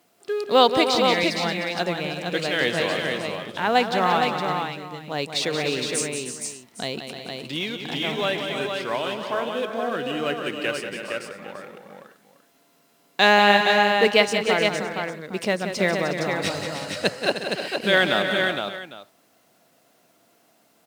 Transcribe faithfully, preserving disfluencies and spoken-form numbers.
Well, Pictionary is one other game. Pictionary is one. I like drawing, drawing, like charades. Like, like, do you do you like the drawing part of it more, or do you like the guessing guessing more? Uh, the guessing part of it, because I'm terrible at drawing. Fair enough. Fair enough.